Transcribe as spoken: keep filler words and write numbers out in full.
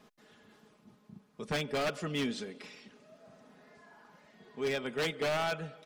Well, thank God for music. We have a great God